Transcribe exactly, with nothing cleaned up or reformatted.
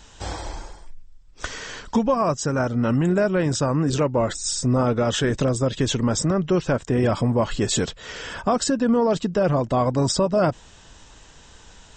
Quba hadisələrindən minlərlə insanın icra başçısına qarşı etirazlar keçirməsindən dörd həftəyə yaxın vaxt keçir. Aksiya demək olar ki, dərhal dağıdılsa da,